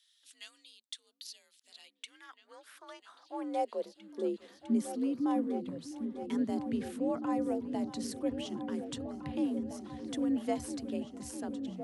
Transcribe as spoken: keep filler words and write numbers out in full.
No need to observe that I do not willfully or negligently mislead my readers, and that before I wrote that description, I took pains to investigate the subject.